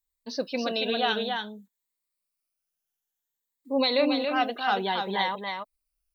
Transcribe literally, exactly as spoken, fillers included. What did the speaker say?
หนังสือพิมพ์วันนี้หรือยังรู้ไหมเรื่องนี้กลายเป็นข่าวใหญ่ไปแล้ว